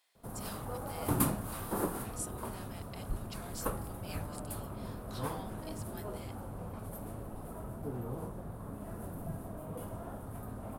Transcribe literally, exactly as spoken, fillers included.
to help with that. Um, some of them at, at no charge, some of them may have a fee. Calm is one that